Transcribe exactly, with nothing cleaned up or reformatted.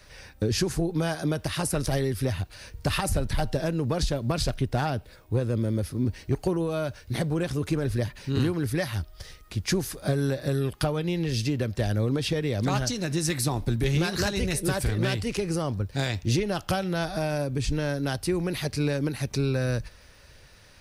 شوفوا ما ما تحصلت على الفلاحه، تحصلت حتى انه برشا برشا قطاعات، وهذا ما ما يقولوا نحبوا ناخذوا كيما الفلاحه. اليوم الفلاحه كي تشوف القوانين الجديده نتاعنا والمشاريع، اعطينا دي زيكزامبل باهيين خلي الناس تفهم. نعطيك اكزامبل. جينا قالنا باش نعطيو منحه منحه